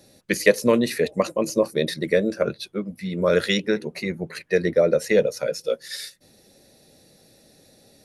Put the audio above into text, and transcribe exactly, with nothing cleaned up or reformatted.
Bis jetzt noch nicht, vielleicht macht man es noch, wer intelligent halt irgendwie mal regelt, okay, wo kriegt der legal das her? Das heißt,